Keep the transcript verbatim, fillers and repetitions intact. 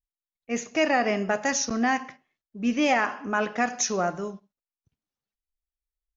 Ezkerraren batasunak bidea malkartsua du.